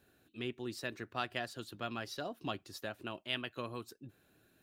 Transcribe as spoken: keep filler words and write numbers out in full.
Maple Leaf Centric podcast hosted by myself, Mike DiStefano, and my co-host